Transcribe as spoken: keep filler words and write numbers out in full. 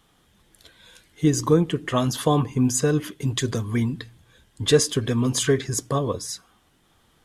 He's going to transform himself into the wind, just to demonstrate his powers.